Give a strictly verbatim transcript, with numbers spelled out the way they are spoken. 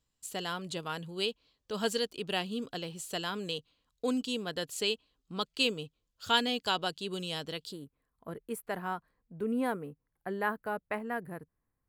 سلام جوان ہوئے تو حضرت ابراہیم علیہ السلام نے ان کی مدد سے مکے میں خانہ کعبہ کی بنیاد رکھی اور اس طرح دنیا میں اللہ کا پہلا گھر